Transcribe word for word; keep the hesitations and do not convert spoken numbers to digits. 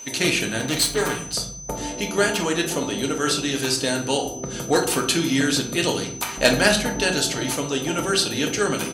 education and experience. He graduated from the University of Istanbul, worked for two years in Italy, and mastered dentistry from the University of Germany.